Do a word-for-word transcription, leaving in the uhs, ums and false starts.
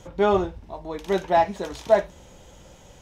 Building. My boy Britt's back. He said respect.